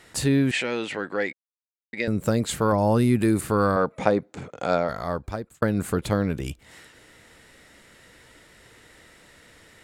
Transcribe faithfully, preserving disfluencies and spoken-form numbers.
Two shows were great. Again, thanks for all you do for our pipe, uh, our pipe friend fraternity.